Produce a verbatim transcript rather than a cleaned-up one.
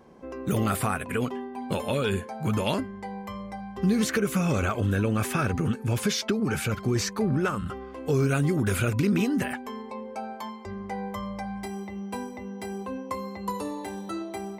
Långa farbrorn. Ja, god dag. Nu ska du få höra om när långa farbrorn var för stor för att gå i skolan och hur han gjorde för att bli mindre.